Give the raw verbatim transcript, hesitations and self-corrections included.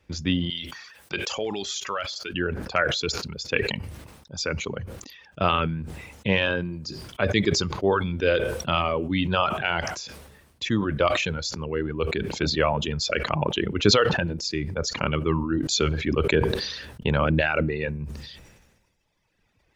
the the total stress that your entire system is taking, essentially. Um, and I think it's important that uh, we not act too reductionist in the way we look at physiology and psychology, which is our tendency. That's kind of the roots of, if you look at, you know, anatomy and